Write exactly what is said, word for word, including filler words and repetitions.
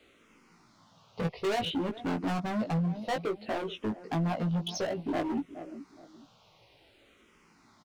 Der Querschnitt war dabei einem Viertelteilstück einer Ellipse entnommen.